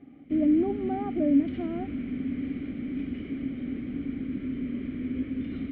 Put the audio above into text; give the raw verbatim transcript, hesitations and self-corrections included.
เตียงนุ่มมากเลยนะคะ